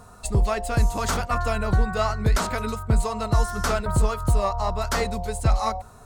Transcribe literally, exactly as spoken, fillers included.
Nur weiter enttäuscht, schreib nach deiner Runde, atme ich keine Luft mehr, sondern aus mit deinem Seufzer. Aber ey, du bist der Ack.